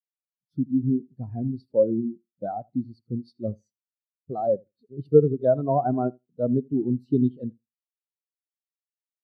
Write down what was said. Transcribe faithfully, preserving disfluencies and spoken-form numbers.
zu diesem geheimnisvollen Werk dieses Künstlers bleibt. Ich würde so gerne noch einmal, damit du uns hier nicht ent